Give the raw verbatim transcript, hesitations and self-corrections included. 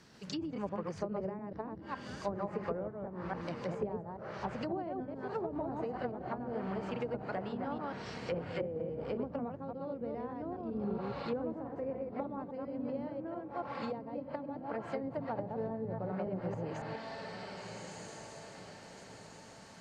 Riquísimos porque son de grana acá, con ese color especial. Así que bueno, nosotros vamos a seguir trabajando en el municipio de Catalina. Este, hemos trabajado todo el verano y, y vamos, a seguir, vamos a seguir en invierno y acá estamos presentes para ayudar a la economía de Jesús.